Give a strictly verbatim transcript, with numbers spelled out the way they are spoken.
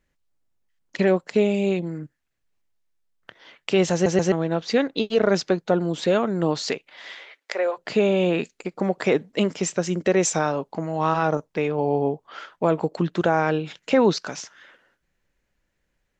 Creo que, mm, que esa es una buena opción. Y respecto al museo, no sé. Creo que, que como que en qué estás interesado, como arte o, o algo cultural. ¿Qué buscas?